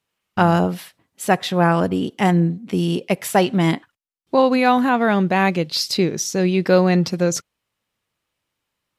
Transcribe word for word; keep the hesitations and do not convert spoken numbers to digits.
of sexuality and the excitement. Well, we all have our own baggage too. So you go into those